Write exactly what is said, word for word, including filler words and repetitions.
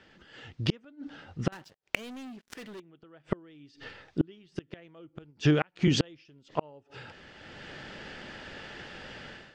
Given that any fiddling with the referees leaves the game open to accusations of